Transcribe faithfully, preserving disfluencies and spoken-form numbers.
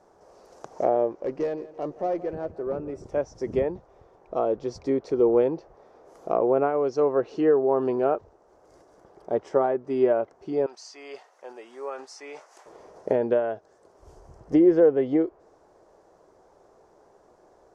Um, again, I'm probably going to have to run these tests again, uh, just due to the wind. Uh, when I was over here warming up, I tried the uh, P M C and the U M C, and uh, these are the U